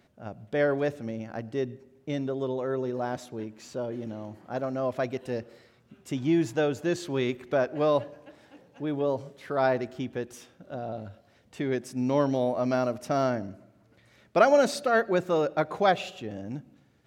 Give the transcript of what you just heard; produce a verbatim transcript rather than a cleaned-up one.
Uh, bear with me. I did end a little early last week, so, you know, I don't know if I get to to use those this week, but we'll, we will try to keep it uh, to its normal amount of time. But I want to start with a, a question